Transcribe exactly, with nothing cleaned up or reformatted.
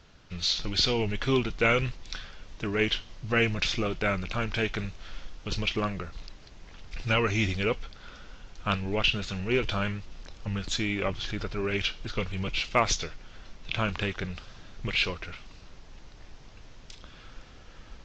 So we saw when we cooled it down, the rate very much slowed down. The time taken was much longer. Now we're heating it up, and we're watching this in real time, and we'll see obviously that the rate is going to be much faster, the time taken much shorter.